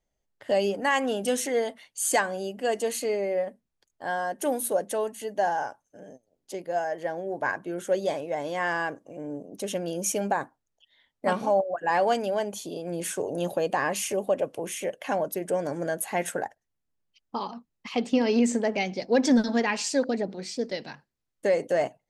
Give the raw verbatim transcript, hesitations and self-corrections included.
可以，那你就是想一个就是呃众所周知的嗯这个人物吧，比如说演员呀，嗯就是明星吧。然后好的，我来问你问题，你说你回答是或者不是，看我最终能不能猜出来。好，还挺有意思的感觉。我只能回答是或者不是，对吧？对对，